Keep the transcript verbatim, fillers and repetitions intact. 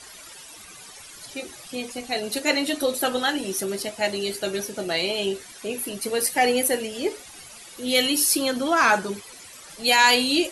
Que, que tinha carinha? Tinha carinha de todos que estavam na lista, mas tinha carinha de da Beyoncé também. Enfim, tinha umas carinhas ali. E eles tinham do lado. E aí,